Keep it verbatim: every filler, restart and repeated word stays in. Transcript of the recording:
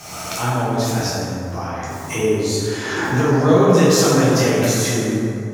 I'm always fascinated by is the road that somebody takes to